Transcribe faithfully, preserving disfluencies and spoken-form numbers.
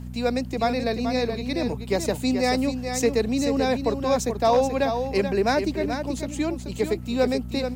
efectivamente van en la línea de lo que queremos, que hacia fin de año se termine de una vez por todas esta obra emblemática en Concepción y que efectivamente